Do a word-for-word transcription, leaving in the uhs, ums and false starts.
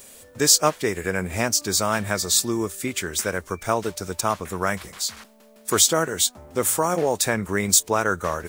This updated and enhanced design has a slew of features that have propelled it to the top of the rankings. For starters, the Frywall ten Green Splatter Guard